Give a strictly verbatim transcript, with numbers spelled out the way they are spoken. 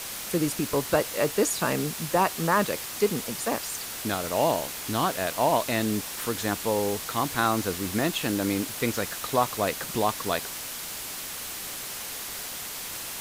for these people. But at this time, that magic didn't exist. Not at all. Not at all. And, for example, compounds, as we've mentioned, I mean, things like clock-like, block-like.